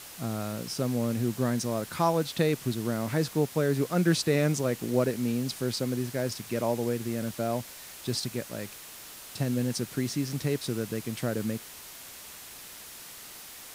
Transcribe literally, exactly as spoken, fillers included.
uh, someone who grinds a lot of college tape, who's around high school players, who understands like what it means for some of these guys to get all the way to the N F L just to get like ten minutes of preseason tape so that they can try to make